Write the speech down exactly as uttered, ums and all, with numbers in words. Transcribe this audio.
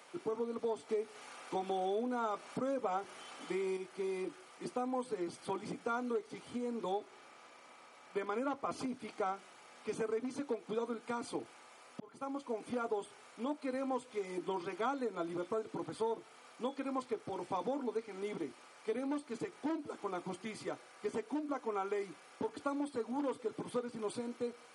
el pueblo del bosque, como una prueba de que estamos eh, solicitando, exigiendo de manera pacífica que se revise con cuidado el caso, porque estamos confiados, no queremos que nos regalen la libertad del profesor, no queremos que por favor lo dejen libre, queremos que se cumpla con la justicia, que se cumpla con la ley, porque estamos seguros que el profesor es inocente